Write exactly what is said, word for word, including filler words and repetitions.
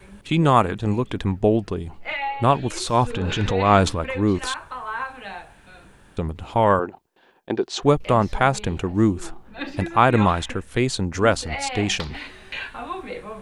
She nodded and looked at him boldly, not with soft and gentle eyes like Ruth's, and hard, and it swept on past him to Ruth, and itemized her face and dress and station.